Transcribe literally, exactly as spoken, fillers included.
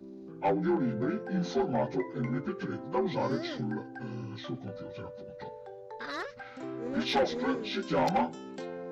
audiolibri in formato emme pi tre da usare sul, eh, sul computer, appunto. Il software si chiama